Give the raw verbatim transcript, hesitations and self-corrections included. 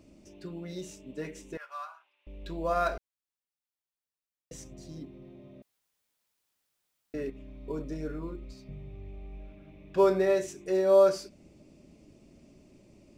tuis dextera, tua esqui oderut, pones eos